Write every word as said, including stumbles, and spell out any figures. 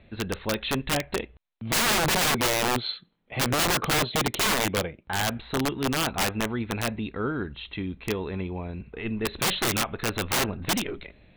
is a deflection tactic. Video games have never caused you to kill anybody. Absolutely not. I've never even had the urge to kill anyone, and especially not because of violent video games.